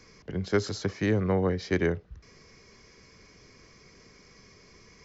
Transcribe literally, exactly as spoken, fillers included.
принцесса софия новая серия